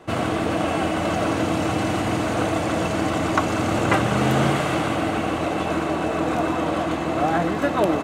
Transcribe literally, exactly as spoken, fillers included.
这个